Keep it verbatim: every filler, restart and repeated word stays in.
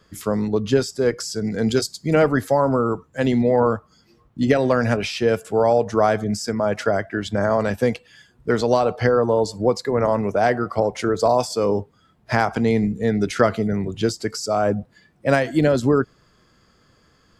from logistics and, and just, you know, every farmer anymore, you got to learn how to shift. We're all driving semi-tractors now. And I think there's a lot of parallels of what's going on with agriculture is also happening in the trucking and logistics side. And I, you know, as we're